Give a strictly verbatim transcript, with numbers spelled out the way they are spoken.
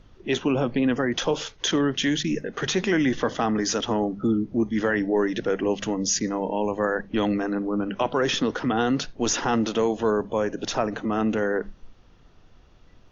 It will have been a very tough tour of duty, particularly for families at home who would be very worried about loved ones, you know, all of our young men and women. Operational command was handed over by the battalion commander